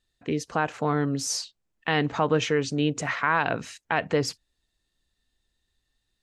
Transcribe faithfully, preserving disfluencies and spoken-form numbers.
these platforms and publishers need to have at this